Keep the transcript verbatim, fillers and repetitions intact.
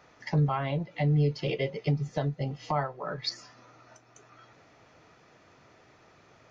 combined and mutated into something far worse.